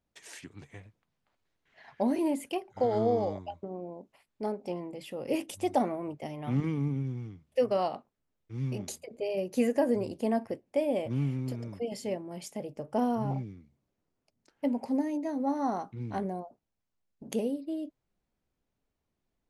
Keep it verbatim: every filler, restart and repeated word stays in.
ですよね。多いです。結う構、ん。あの、なんて言うんでしょう。え、来てたのみたいうん。なうん。人がうん。え来てて、気づかずうん。に行けなくっうて、ちょっとん。悔しい思いしたりとうか、ん。でもこの間は、うん。あの、ゲイリー